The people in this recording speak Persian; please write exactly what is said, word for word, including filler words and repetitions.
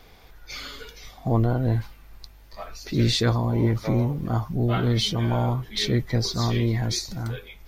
هنر پیشههای فیلم محبوب شما چه کسانی هستند؟